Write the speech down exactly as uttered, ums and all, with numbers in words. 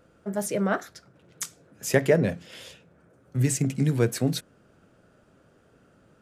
was ihr macht? Sehr gerne. Wir sind Innovations-